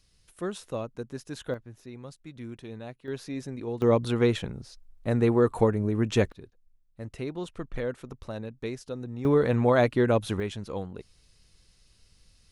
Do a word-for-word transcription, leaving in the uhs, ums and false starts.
First thought that this discrepancy must be due to inaccuracies in the older observations, and they were accordingly rejected, and tables prepared for the planet based on the newer and more accurate observations only.